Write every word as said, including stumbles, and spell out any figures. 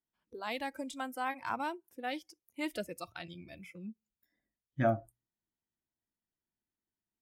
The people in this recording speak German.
Leider könnte man sagen, aber vielleicht hilft das jetzt auch einigen Menschen. Ja.